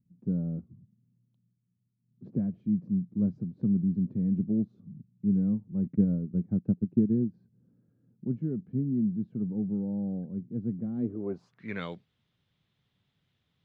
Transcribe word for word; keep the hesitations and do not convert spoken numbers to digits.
the stat sheets and less of some of these intangibles, you know, like uh, like how tough a kid is. What's your opinion, just sort of overall, like as a guy who was, you know,